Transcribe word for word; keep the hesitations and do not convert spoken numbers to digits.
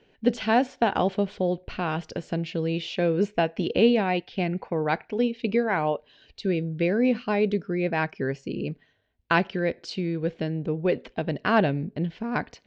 The test that AlphaFold passed essentially shows that the A I can correctly figure out to a very high degree of accuracy, accurate to within the width of an atom, in fact,